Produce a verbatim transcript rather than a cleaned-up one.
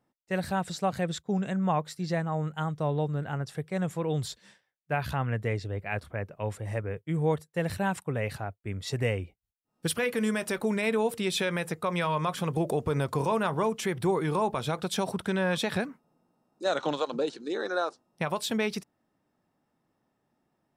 Telegraafverslaggevers Koen en Max die zijn al een aantal landen aan het verkennen voor ons. Daar gaan we het deze week uitgebreid over hebben. U hoort Telegraaf-collega Pim Cedee. We spreken nu met Koen Nederhof. Die is met Kamjo en Max van den Broek op een corona-roadtrip door Europa. Zou ik dat zo goed kunnen zeggen? Ja, daar komt het wel een beetje op neer inderdaad. Ja, wat is een beetje